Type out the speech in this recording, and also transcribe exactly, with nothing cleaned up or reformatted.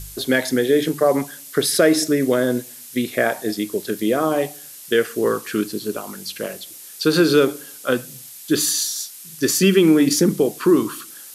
this maximization problem precisely when V hat is equal to V I, therefore truth is a dominant strategy. So this is a, a deceivingly simple proof